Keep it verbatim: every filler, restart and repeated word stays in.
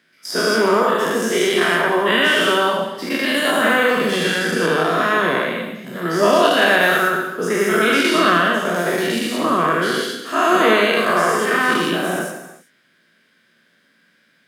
So tomorrow is the state capital of Nashville to convince the highway commissioner to build a highway. And the result of that effort was a thirty-two miles by fifty-two kilometers highway across the county.